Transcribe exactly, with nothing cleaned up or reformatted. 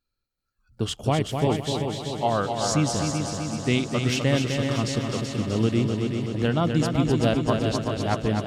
Those quiet folks are seasoned. They understand the concept of humility. They're not these people that are just happen